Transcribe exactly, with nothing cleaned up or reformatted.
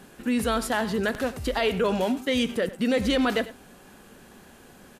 prise en charge nag ci ay doomam te it dina jéem a def